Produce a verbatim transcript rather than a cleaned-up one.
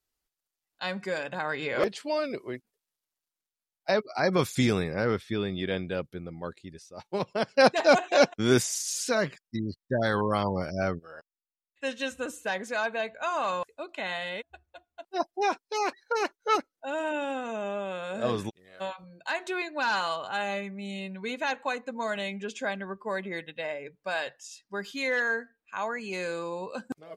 I'm good. How are you? Which one? I have, I have a feeling. I have a feeling you'd end up in the Marquis de Sade. The sexiest diorama ever. It's just the sex. I'd be like, oh, okay. uh, that was, yeah. um, I'm doing well. I mean, we've had quite the morning just trying to record here today, but we're here. How are you? Not